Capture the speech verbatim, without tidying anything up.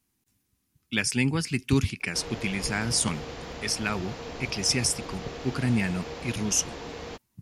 Las lenguas litúrgicas utilizadas son: eslavo, eclesiástico, ucraniano y ruso.